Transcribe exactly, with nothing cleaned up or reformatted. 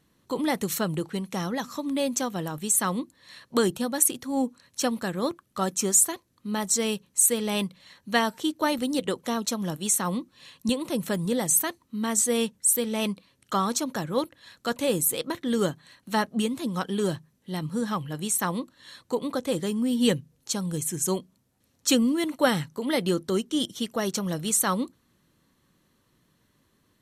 cũng là thực phẩm được khuyến cáo là không nên cho vào lò vi sóng, bởi theo bác sĩ Thu, trong cà rốt có chứa sắt, magie, selen và khi quay với nhiệt độ cao trong lò vi sóng, những thành phần như là sắt, magie, selen có trong cà rốt có thể dễ bắt lửa và biến thành ngọn lửa, làm hư hỏng lò vi sóng, cũng có thể gây nguy hiểm cho người sử dụng. Trứng nguyên quả cũng là điều tối kỵ khi quay trong lò vi sóng.